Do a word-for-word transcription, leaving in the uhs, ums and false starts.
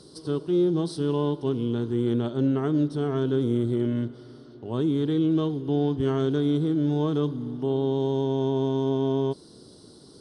استقيم صراط الذين أنعمت عليهم غير المغضوب عليهم ولا الضالين.